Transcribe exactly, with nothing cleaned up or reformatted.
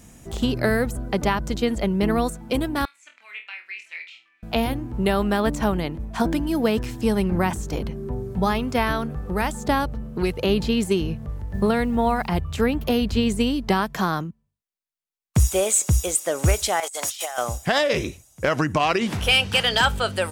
key herbs, adaptogens, and minerals in amounts supported by research. And no melatonin, helping you wake feeling rested. Wind down, rest up with A G Z. Learn more at drink A G Z dot com. This is The Rich Eisen Show. Hey, everybody. Can't get enough of The